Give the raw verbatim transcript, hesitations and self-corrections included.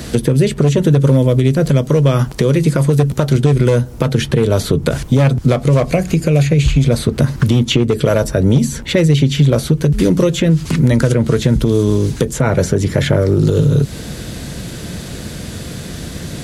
Peste optzeci la sută de promovabilitate la proba teoretică a fost de patruzeci și doi virgulă patruzeci și trei la sută, iar la proba practică la șaizeci și cinci la sută. Din cei declarați admis, șaizeci și cinci la sută e un procent, ne încadrăm în procentul pe țară, să zic așa, al